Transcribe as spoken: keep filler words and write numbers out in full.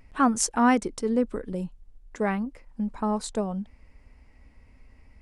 Hans eyed it deliberately, drank, and passed on.